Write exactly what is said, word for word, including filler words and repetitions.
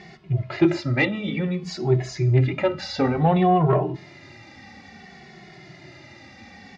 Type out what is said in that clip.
Includes many units with significant ceremonial role.